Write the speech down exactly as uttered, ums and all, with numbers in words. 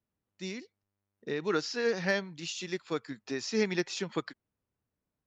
değil. Eee, burası hem Dişçilik Fakültesi hem İletişim Fakültesi.